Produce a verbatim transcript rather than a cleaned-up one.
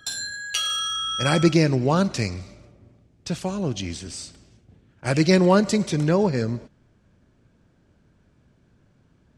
And I began wanting to follow Jesus. I began wanting to know him